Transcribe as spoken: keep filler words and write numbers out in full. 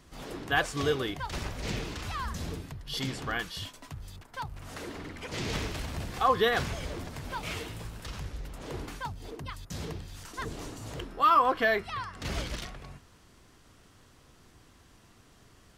That's Lily. She's French. Oh, damn. Wow, okay.